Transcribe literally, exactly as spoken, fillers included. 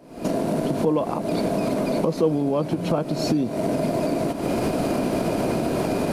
to follow up. Also, we want to try to see